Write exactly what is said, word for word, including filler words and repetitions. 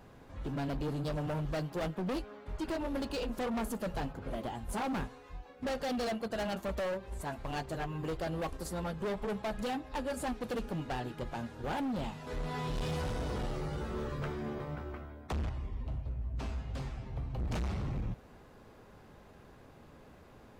di mana dirinya memohon bantuan publik jika memiliki informasi tentang keberadaan Salma. Bahkan dalam keterangan foto, sang pengacara memberikan waktu selama dua puluh empat jam agar sang putri kembali ke pangkuannya.